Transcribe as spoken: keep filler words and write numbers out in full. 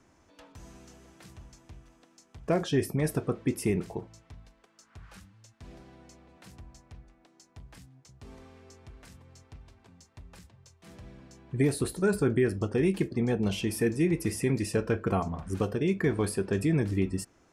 Также есть место под петельку. Вес устройства без батарейки примерно шестьдесят девять и семь десятых грамма, с батарейкой восемьдесят один и две десятых.